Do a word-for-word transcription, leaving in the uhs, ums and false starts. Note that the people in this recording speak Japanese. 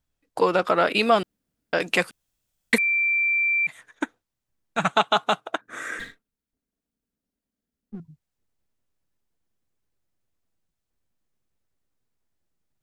こう、だから今の逆、